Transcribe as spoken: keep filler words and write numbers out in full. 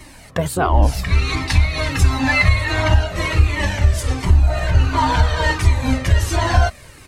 besser auf.